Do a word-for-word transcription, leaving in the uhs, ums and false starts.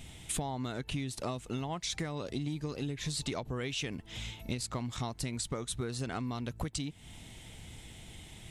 Farmer accused of large-scale illegal electricity operation. Eskom Gauteng spokesperson Amanda Quitty